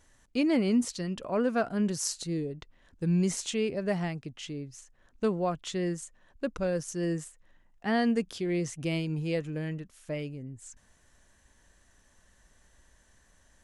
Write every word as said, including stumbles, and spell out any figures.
In an instant, Oliver understood the mystery of the handkerchiefs, the watches, the purses, and the curious game he had learned at Fagin's.